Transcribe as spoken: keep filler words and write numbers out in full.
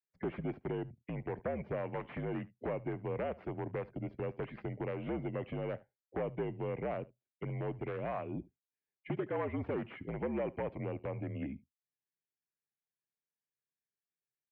că și despre importanța vaccinării cu adevărat, să vorbească despre asta și să încurajeze vaccinarea cu adevărat, în mod real. Și uite că am ajuns aici, în valul al patrulea al pandemiei.